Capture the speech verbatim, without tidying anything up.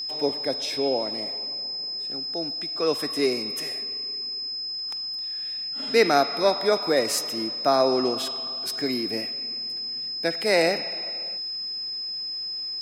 Porcaccione, sei un po' un piccolo fetente. Beh, ma proprio a questi Paolo scrive, perché